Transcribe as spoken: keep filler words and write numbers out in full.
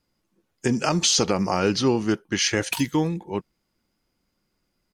In Amsterdam also wird Beschäftigung und